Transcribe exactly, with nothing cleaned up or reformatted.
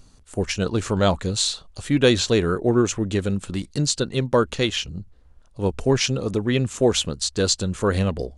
Fortunately for Malchus, a few days later orders were given for the instant embarkation of a portion of the reinforcements destined for Hannibal.